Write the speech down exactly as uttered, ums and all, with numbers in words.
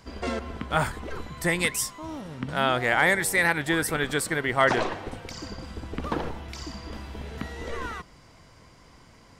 Ugh, dang it. Oh, okay, I understand how to do this when it's just gonna be hard to...